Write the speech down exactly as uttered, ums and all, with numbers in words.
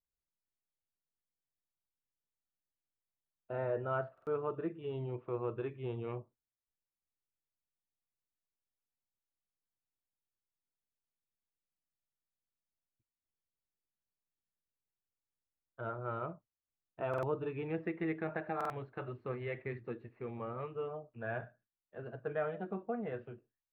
É, não, acho que foi o Rodriguinho, foi o Rodriguinho. Aham. É, o Rodriguinho, eu sei que ele canta aquela música do Sorria que eu estou te filmando, né? É, é também a única que eu conheço.